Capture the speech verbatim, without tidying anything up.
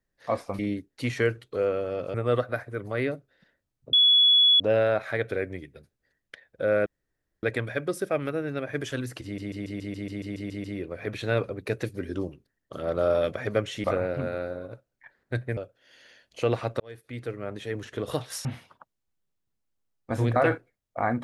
اصلا. في تي شيرت آه، ان انا اروح ناحيه الميه. ده حاجه بترعبني جدا. آه، لكن بحب الصيف عامه، ان انا ما بحبش البس كتير كتير كتير كتير كتير كتير. ما بحبش ان انا ابقى متكتف بالهدوم. انا بحب امشي ف ان شاء الله حتى وايف بيتر ما عنديش اي مشكله خالص. بس انت وانت؟ عارف، انت